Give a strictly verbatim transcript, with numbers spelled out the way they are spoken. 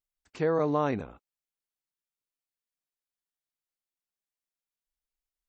Carolina.